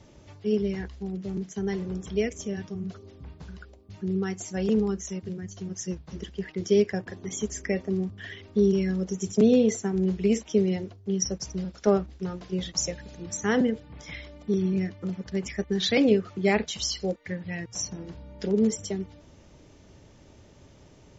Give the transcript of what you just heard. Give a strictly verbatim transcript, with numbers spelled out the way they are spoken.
говорили об эмоциональном интеллекте, о том, как понимать свои эмоции, понимать эмоции других людей, как относиться к этому. И вот с детьми, и с самыми близкими, и, собственно, кто нам ближе всех, это мы сами. И вот в этих отношениях ярче всего проявляются трудности.